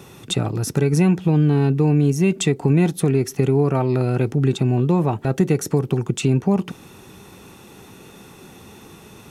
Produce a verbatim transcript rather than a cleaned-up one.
socială. Spre exemplu, în două mii zece, comerțul exterior al Republicii Moldova, atât exportul cât și importul,